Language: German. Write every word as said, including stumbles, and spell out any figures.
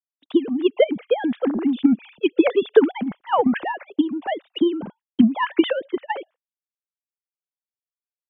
Kilometer entfernt von München ist die Richtung eines Augenschlags ebenfalls Thema. Im Dachgeschoss des Alten